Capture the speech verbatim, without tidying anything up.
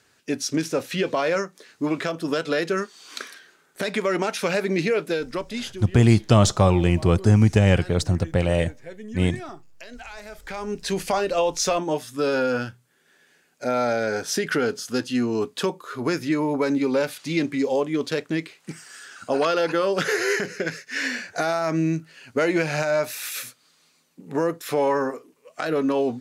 It's Mister Fear Buyer. We will come to that later. Thank you very much for having me here at the Drop D Studio. No pelit taas kalliintuu, että ei ole mitään järkeä ostaa näitä pelejä. Niin. And I have come to find out some of the uh, secrets that you took with you when you left D and B Audio Technic a while ago, um, where you have worked for, I don't know,